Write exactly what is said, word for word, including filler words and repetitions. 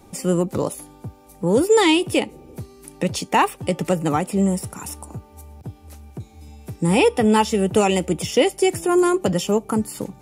свой вопрос вы узнаете, прочитав эту познавательную сказку. На этом наше виртуальное путешествие к слонам подошло к концу.